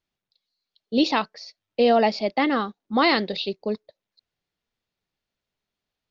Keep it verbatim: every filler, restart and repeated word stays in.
Lisaks ei ole see täna majanduslikult